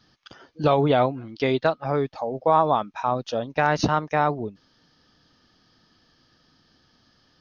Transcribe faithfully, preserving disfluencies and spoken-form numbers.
老友唔記得去土瓜灣炮仗街參加活